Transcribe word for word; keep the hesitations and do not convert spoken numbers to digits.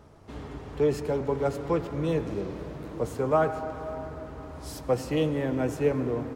То есть как бы Господь медлил посылать спасение на землю.